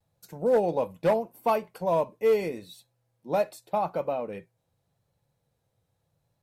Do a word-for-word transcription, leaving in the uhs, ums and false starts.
The rule of Don't Fight Club is, let's talk about it.